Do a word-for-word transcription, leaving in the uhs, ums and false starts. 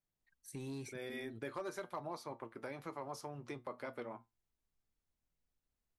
Sí, sí, De- sí. dejó de ser famoso porque también fue famoso un tiempo acá, pero